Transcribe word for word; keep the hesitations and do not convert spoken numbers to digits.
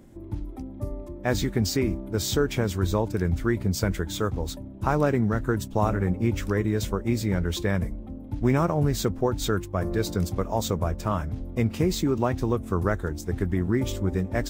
As you can see, the search has resulted in three concentric circles, highlighting records plotted in each radius for easy understanding. We not only support search by distance but also by time, in case you would like to look for records that could be reached within X